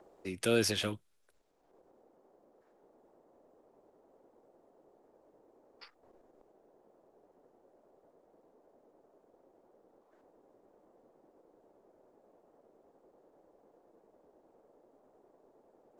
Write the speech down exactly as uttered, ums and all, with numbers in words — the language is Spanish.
y todo ese show.